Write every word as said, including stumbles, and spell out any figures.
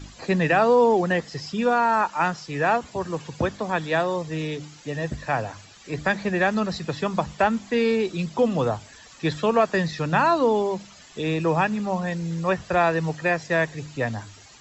generado una excesiva ansiedad por los supuestos aliados de Janet Jara. Están generando una situación bastante incómoda, que solo ha tensionado eh, los ánimos en nuestra democracia cristiana.